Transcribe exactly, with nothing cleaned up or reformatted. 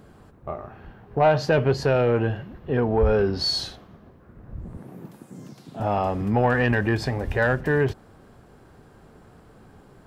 Uh, last episode, it was um, more introducing the characters.